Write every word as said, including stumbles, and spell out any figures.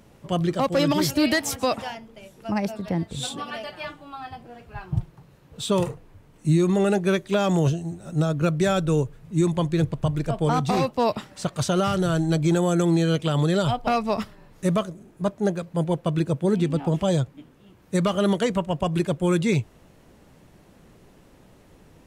Public apology. Opo, yung mga students po. Mga estudyante. Mga datihan po mga nagreklamo. So, yung mga nagreklamo na agrabyado, yung pang pinagpa-public apology opo, opo. Sa kasalanan na ginawa nung nireklamo nila. Opo. Opo. Eh bakit ba't nagpa-public apology? Ba't pumpayag? Eh baka naman kayo pa-public apology?